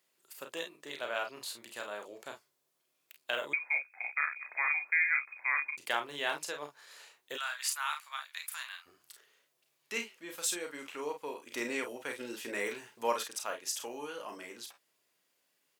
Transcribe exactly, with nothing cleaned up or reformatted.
For den del af verden, som vi kalder Europa, er der de gamle jerntæpper, eller er vi snart på vej væk fra hinanden? Det vi forsøger at blive klogere på i denne Europa-akademiet finale, hvor der skal trækkes tråde og males